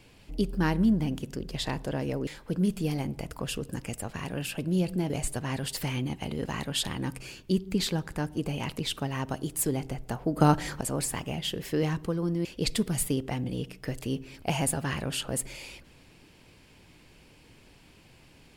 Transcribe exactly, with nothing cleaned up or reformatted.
Itt már mindenki tudja, Sátoralja úr, hogy mit jelentett Kossuthnak ez a város, hogy miért neve ezt a várost felnevelő városának. Itt is laktak, ide járt iskolába, itt született a húga, az ország első főápolónő, és csupa szép emlék köti ehhez a városhoz.